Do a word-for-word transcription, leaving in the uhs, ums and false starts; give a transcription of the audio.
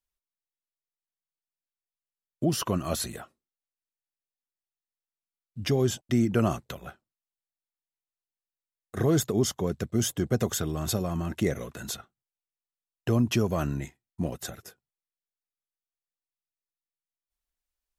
Uskon asia. Joyce Di Donatolle. Roisto uskoo, että pystyy petoksellaan salaamaan kierroutensa. Don Giovanni Mozart.